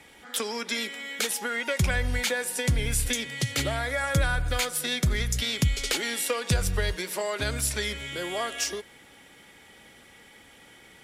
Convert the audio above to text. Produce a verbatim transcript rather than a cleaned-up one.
Too deep, the spirit that climb me destiny steep. Liar lot, no secret keep. Real soldiers pray before them sleep. They walk through.